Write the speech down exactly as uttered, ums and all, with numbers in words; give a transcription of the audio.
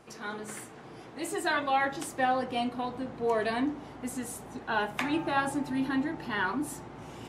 Thomas. This is our largest bell, again called the Bourdon. This is uh, three thousand three hundred pounds.